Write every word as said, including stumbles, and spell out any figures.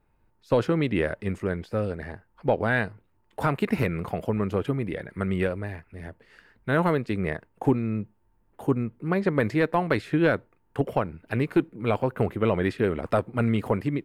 โซเชียลมีเดียอินฟลูเอนเซอร์นะฮะเขาบอกว่าความคิดเห็นของคนบนโซเชียลมีเดียเนี่ยมันมีเยอะมากนะครับในความเป็นจริงเนี่ยคุณคุณไม่จำเป็นที่จะต้องไปเชื่อทุกคนอันนี้คือเราก็คงคิดว่าเราไม่ได้เชื่ออยู่แล้วแต่มันมีคนที่